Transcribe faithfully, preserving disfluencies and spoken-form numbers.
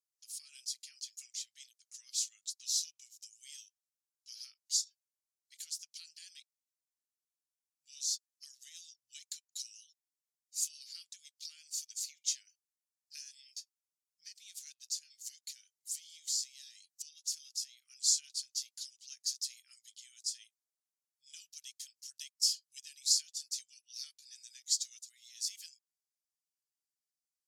A finance accounting function being at the crossroads, the hub of the wheel, perhaps, because the pandemic was a real wake-up call for how do we plan for the future. And maybe you've heard the term VUCA, V U C A, volatility, uncertainty, complexity, ambiguity. Nobody can predict with any certainty what will happen in the next two or three years. Even